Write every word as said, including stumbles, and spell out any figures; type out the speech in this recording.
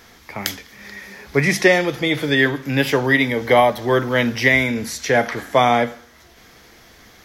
kind. Would you stand with me for the initial reading of God's Word? We're in James chapter five.